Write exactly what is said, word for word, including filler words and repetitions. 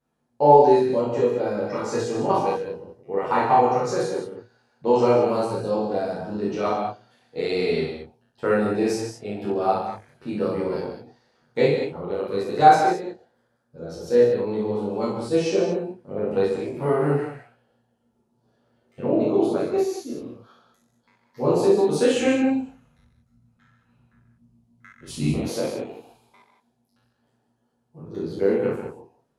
all these bunch of uh, transistor MOSFET or high power transistor. Those are the ones that do, that do the job, uh, turning this into a P W M. Okay, I'm going to place the gasket. And as I said, it only goes in one position. I'm going to place the inverter. It only goes like this. One single position. See in a second. This is very careful.